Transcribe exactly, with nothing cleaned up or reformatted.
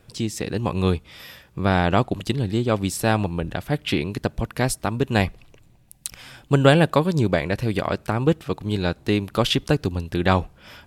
chia sẻ đến mọi người. Và đó cũng chính là lý do vì sao mà mình đã phát triển cái tập podcast tám bit này. Mình đoán là có rất nhiều bạn đã theo dõi tám bit và cũng như là team Codeship Tech tụi mình từ đầu.